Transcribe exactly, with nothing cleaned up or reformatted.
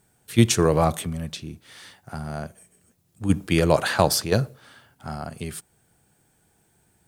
future of our community uh, would be a lot healthier uh, if